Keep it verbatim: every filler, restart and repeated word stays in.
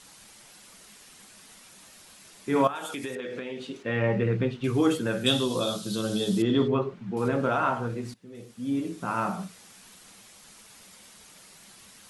Eu acho que de repente, é, de repente, de rosto, né? Vendo a fisionomia dele, eu vou, vou lembrar, ah, já vi esse filme aqui, ele tava.